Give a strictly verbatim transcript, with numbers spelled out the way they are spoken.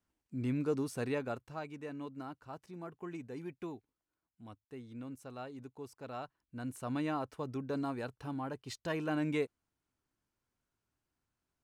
ನಿಮ್ಗದು ಸರ್ಯಾಗ್ ಅರ್ಥ ಆಗಿದೆ ಅನ್ನೋದ್ನ ಖಾತ್ರಿ ಮಾಡ್ಕೊಳಿ ದಯ್ವಿಟ್ಟು. ಮತ್ತೆ ಇನ್ನೊಂದ್ಸಲ ಇದ್ಕೋಸ್ಕರ ನನ್ ಸಮಯ ಅಥ್ವಾ ದುಡ್ಡನ್ನ ವ್ಯರ್ಥ ಮಾಡಕ್ಕಿಷ್ಟ ಇಲ್ಲ ನಂಗೆ.